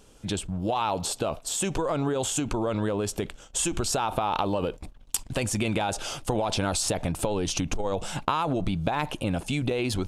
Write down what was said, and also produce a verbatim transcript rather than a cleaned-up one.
Just wild stuff. Super unreal, super unrealistic, super sci-fi. I love it. Thanks again, guys, for watching our second foliage tutorial. I will be back in a few days with